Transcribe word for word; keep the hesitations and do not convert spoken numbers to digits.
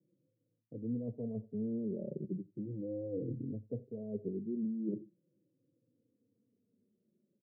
à donner l'information, il y avait des séminaires, des masterclass, il y avait des livres.